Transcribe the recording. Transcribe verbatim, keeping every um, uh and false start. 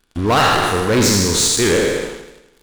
Like for raising your spirit.